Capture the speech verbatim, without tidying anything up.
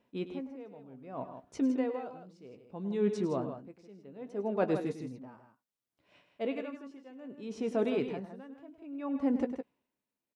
이 텐트에 머물며 침대와 음식, 법률 지원, 백신 등을 제공받을 수 있습니다. 에릭 애덤스 시장은 이 시설이 단순한 캠핑용 텐트